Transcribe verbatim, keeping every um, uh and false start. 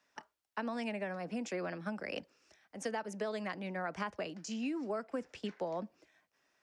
I'm only going to go to my pantry when I'm hungry. And so that was building that new neural pathway. Do you work with people